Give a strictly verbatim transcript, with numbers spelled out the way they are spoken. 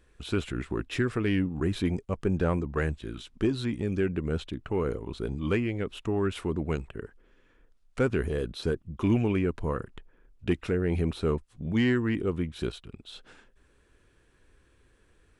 Sisters were cheerfully racing up and down the branches, busy in their domestic toils and laying up stores for the winter. Featherhead sat gloomily apart, declaring himself weary of existence.